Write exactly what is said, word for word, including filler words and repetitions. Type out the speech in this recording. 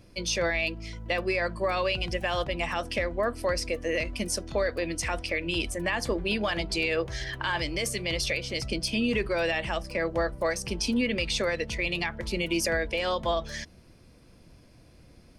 ensuring that we are growing and developing a healthcare workforce that can support women's healthcare needs. And that's what we want to do um, in this administration, is continue to grow that healthcare workforce, continue to make sure that training opportunities are available